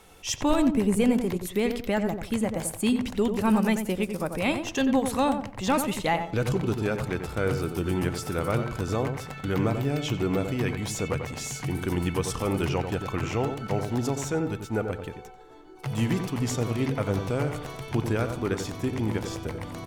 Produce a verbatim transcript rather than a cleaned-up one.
Je suis pas une Parisienne intellectuelle qui perd la prise à pastille puis d'autres grands moments hystériques européens. Je suis une bourgeoise, puis j'en suis fière. La troupe de théâtre Les treize de l'Université Laval présente Le mariage de Marie-Auguste Sabatis, une comédie bosseronne de Jean-Pierre Coljon dans une mise en scène de Tina Paquette. Du huit au dix avril à vingt heures au Théâtre de la Cité universitaire.